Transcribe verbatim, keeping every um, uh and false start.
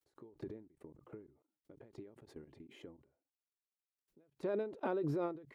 escorted in before the crew, a petty officer at each shoulder. "Lieutenant Alexander